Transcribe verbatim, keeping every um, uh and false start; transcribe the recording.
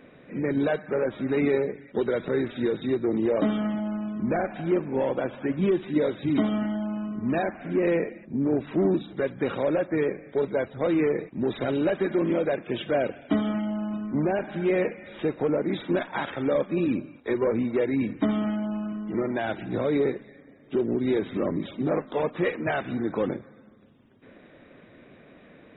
ملت به وسیله قدرت‌های سیاسی دنیا نفی وابستگی سیاسی، نفی نفوذ و دخالت قدرت‌های مسلط دنیا در کشور، نفی سکولاریسم اخلاقی، اباحیگری، اینا نفی‌های جمهوری اسلامی است. اینا رو قاطع نفی میکنه.